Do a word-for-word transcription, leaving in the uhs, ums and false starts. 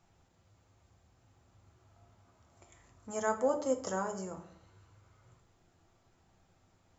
не работает радио